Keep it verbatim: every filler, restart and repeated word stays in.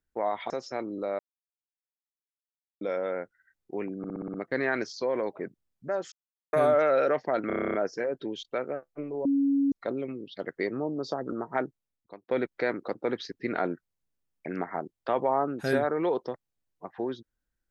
وحساسها ال- ال- والمكان يعني الصالة وكده بس. حلو. رفع المقاسات واشتغل واتكلم ومش عارف ايه. المهم صاحب المحل كان طالب كام؟ كان طالب ستين ألف. المحل طبعا حلو. سعر لقطة، ما فيهوش